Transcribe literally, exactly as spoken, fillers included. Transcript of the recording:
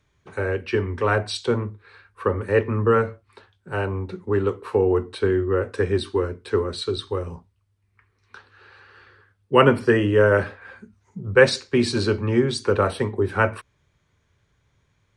uh, Jim Gladstone from Edinburgh, and we look forward to, uh, to his word to us as well. One of the uh, best pieces of news that I think we've had